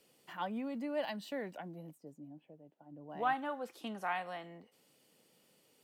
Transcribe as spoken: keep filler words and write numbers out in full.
how you would do it. I'm sure, I mean, it's Disney. I'm sure they'd find a way. Well, I know with Kings Island,